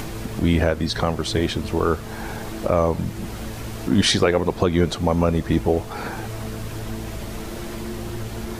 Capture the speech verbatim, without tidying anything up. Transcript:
we had these conversations where um, she's like, I'm going to plug you into my money people.